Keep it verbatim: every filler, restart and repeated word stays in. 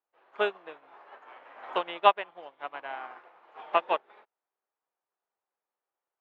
ครึ่งหนึ่งตรงนี้ก็เป็นห่วงธรรมดาปรากฏ